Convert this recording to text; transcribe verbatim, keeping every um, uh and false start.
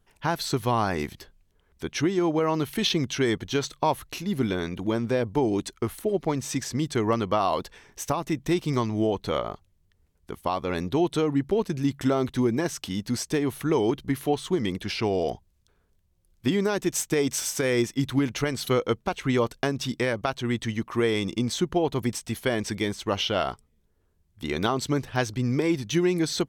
have survived. The trio were on a fishing trip just off Cleveland when their boat, a four point six meter runabout, started taking on water. The father and daughter reportedly clung to an esky to stay afloat before swimming to shore. The United States says it will transfer a Patriot anti-air battery to Ukraine in support of its defense against Russia. The announcement has been made during a surprise